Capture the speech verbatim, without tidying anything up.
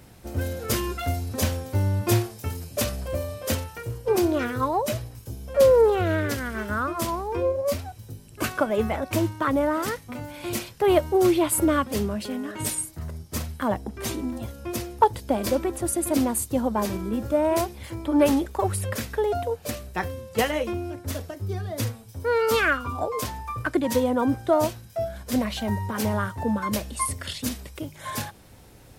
Takovej velký panelák, to je úžasná vymoženost. Ale upřímně, od té doby, co se sem nastěhovali lidé, tu není kousk v klidu. Tak dělej. Tak to tak dělej. Mňau. A kdyby jenom to, v našem paneláku máme i skřítky